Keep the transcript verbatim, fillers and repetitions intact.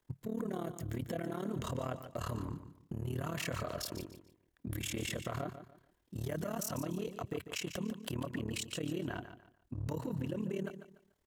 पूर्णात् वितरणानुभवात् अहं निराशः अस्मि, विशेषतः यदा समये अपेक्षितं किमपि निश्चयेन बहु विलम्बेन